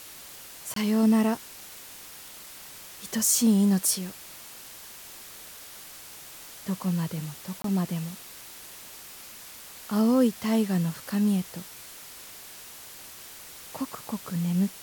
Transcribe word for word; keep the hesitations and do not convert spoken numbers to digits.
さようなら、愛しい命よ。どこまでもどこまでも青い大河の深みへと刻々眠って